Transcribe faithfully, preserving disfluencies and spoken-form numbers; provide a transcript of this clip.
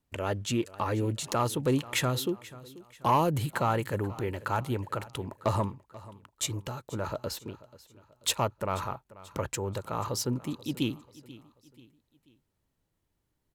राज्ये आयोजितासु परीक्षासु आधिकारिकरूपेण कार्यं कर्तुम् अहं चिन्ताकुलः अस्मि। छात्राः प्रचोदकाः सन्ति इति